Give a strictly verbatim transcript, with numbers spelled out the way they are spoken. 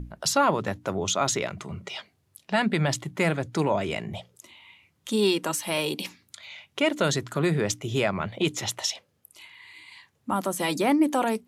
saavutettavuusasiantuntija. Lämpimästi tervetuloa, Jenni. Kiitos, Heidi. Kertoisitko lyhyesti hieman itsestäsi? Mä oon tosiaan Jenni Tori,